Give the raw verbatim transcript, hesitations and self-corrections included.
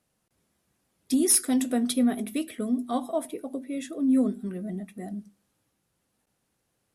Dies könnte beim Thema Entwicklung auch auf die Europäische Union angewendet werden.